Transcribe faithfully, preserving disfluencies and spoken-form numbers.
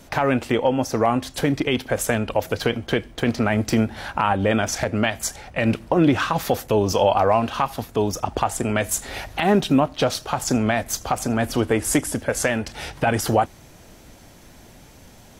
Currently, almost around twenty-eight percent of the twenty nineteen uh, learners had maths, and only half of those, or around half of those, are passing maths. And not just passing maths, passing maths with a sixty percent. That is what